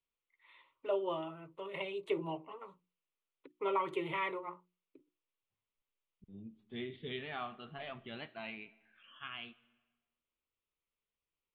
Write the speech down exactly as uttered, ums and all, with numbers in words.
Lower tôi hay trừ một lắm, lâu lâu trừ hai được không? Ừ, suy suy đấy không, tôi thấy ông chơi lết đây hai